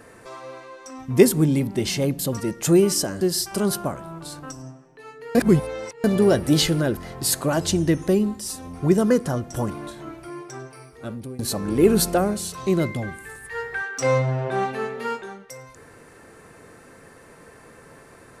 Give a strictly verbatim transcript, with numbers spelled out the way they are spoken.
This will leave the shapes of the trees and is transparent. We can do additional scratching the paint with a metal point. I'm doing some little stars in a dove.